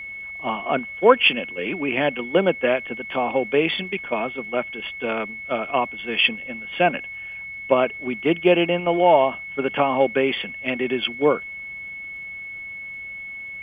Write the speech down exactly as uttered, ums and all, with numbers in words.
Uh, unfortunately, we had to limit that to the Tahoe Basin because of leftist um, uh, opposition in the Senate. But we did get it in the law for the Tahoe Basin, and it has worked.